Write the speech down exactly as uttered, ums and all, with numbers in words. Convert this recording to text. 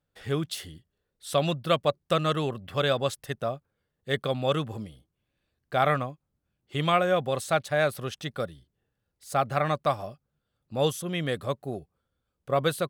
ହେଉଛି ସମୁଦ୍ର ପତ୍ତନରୁ ଉର୍ଦ୍ଧ୍ୱରେ ଅବସ୍ଥିତ ଏକ ମରୁଭୂମି, କାରଣ ହିମାଳୟ ବର୍ଷାଛାୟା ସୃଷ୍ଟି କରି, ସାଧାରଣତଃ ମୌସୁମୀ ମେଘକୁ ପ୍ରବେଶ